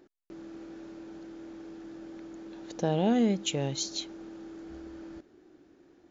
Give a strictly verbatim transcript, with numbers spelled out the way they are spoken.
вторая часть